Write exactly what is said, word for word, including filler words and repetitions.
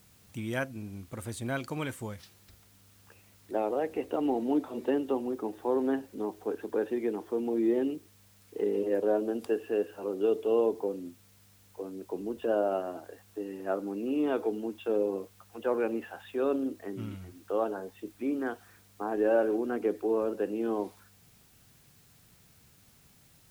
actividad profesional, ¿cómo le fue? La verdad es que estamos muy contentos, muy conformes, nos fue, se puede decir que nos fue muy bien, eh, realmente se desarrolló todo con, con, con mucha este, armonía, con mucho, mucha organización en, mm. en todas las disciplinas, más allá de alguna que pudo haber tenido